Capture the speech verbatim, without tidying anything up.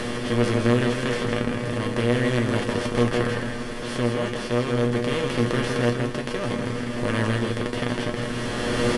It was a motive for the burying of the smoker, so much so that the gamekeeper threatened to kill him whenever he could catch him.